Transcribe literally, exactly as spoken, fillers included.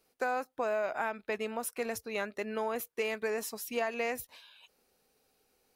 Pues, um, pedimos que el estudiante no esté en redes sociales